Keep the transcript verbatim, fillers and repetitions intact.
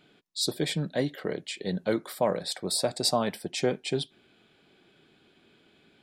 Sufficient acreage in Oak Forest was set aside for churches,